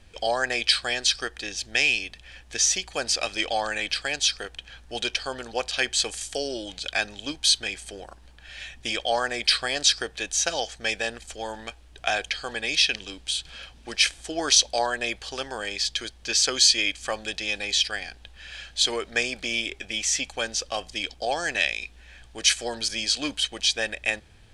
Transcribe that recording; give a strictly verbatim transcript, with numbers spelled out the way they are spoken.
R N A transcript is made, the sequence of the R N A transcript will determine what types of folds and loops may form. The R N A transcript itself may then form uh, termination loops, which force R N A polymerase to dissociate from the D N A strand. So it may be the sequence of the R N A which forms these loops, which then enter